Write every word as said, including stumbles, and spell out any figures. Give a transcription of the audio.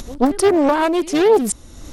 What a man it is!